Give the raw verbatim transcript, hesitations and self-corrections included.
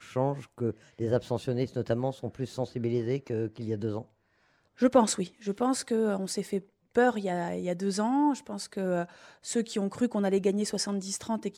change, que les abstentionnistes notamment sont plus sensibilisés que, qu'il y a deux ans? Je pense, oui. Je pense qu'on s'est fait peur il y, a, il y a deux ans. Je pense que ceux qui ont cru qu'on allait gagner soixante-dix trente et